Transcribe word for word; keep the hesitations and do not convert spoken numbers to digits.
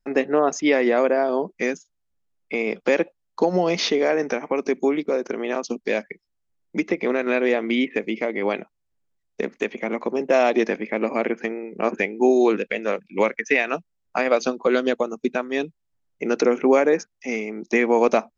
antes no hacía y ahora hago es eh, ver cómo es llegar en transporte público a determinados hospedajes. Viste que uno en Airbnb se fija que, bueno, te, te fijas los comentarios, te fijas los barrios en, no sé, en Google, depende del lugar que sea, ¿no? A mí me pasó en Colombia cuando fui también, en otros lugares eh, de Bogotá.